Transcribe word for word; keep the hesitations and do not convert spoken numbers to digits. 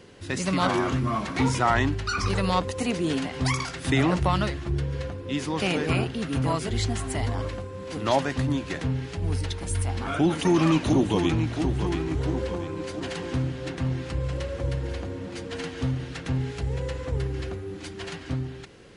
Festival, dizajn, idemo tribine, film, da ponovim, izložbe, te ve i video, pozorišna scena, nove knjige, muzička scena, kulturni krugovi.